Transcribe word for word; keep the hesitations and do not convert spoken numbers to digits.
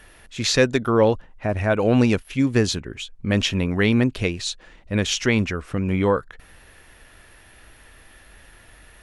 She said the girl had had only a few visitors, mentioning Raymond Case and a stranger from New York.